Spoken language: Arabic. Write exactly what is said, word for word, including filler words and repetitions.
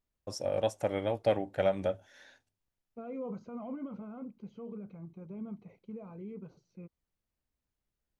راستر الراوتر والكلام ده. ايوه، بس انا عمري ما فهمت شغلك، يعني انت دايما بتحكي لي عليه بس